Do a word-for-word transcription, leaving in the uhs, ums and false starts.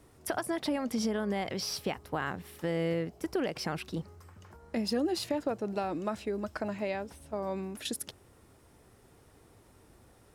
Co oznaczają te zielone światła w tytule książki? Zielone światła to dla Matthew McConaughey'a są wszystkie